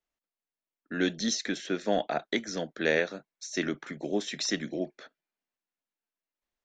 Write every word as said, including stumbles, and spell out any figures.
Le disque se vend à exemplaires, c'est le plus gros succès du groupe.